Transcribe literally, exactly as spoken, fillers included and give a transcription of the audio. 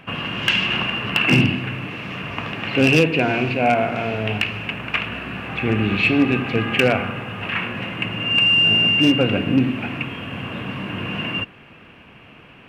首先讲一下呃，就理性的哲学啊，呃，并不容易。